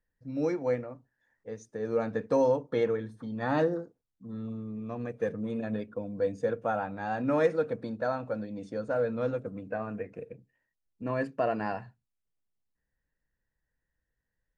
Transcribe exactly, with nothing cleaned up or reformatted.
muy bueno este, durante todo, pero el final mm, no me termina de convencer para nada. No es lo que pintaban cuando inició, ¿sabes? No es lo que pintaban de que no es para nada.